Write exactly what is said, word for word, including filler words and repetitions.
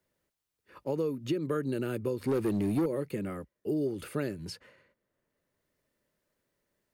Although Jim Burden and I both live in New York and are old friends,